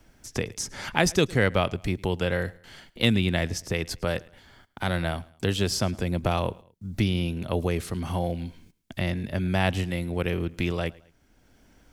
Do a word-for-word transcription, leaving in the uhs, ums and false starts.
States. I still care about the people that are in the United States, but I don't know. There's just something about being away from home and imagining what it would be like